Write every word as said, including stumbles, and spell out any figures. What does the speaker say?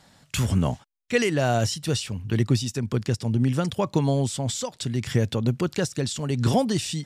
tournant. Quelle est la situation de l'écosystème podcast en deux mille vingt-trois ? Comment s'en sortent les créateurs de podcasts ? Quels sont les grands défis